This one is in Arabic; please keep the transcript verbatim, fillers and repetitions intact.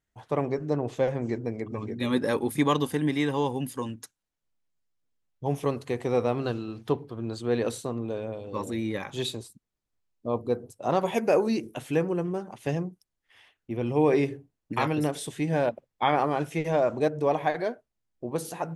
محترم جدا وفاهم جدا جدا هو جدا. جامد قوي. وفي برضه فيلم ليه اللي هو هوم فرونت. هوم فرونت كده كده ده من التوب بالنسبه لي اصلا. فظيع. لجيسون. اه بجد انا بحب قوي افلامه لما فاهم يبقى اللي هو ايه، لا عامل بس. نفسه فيها، عامل عامل فيها بجد ولا حاجه، وبس حد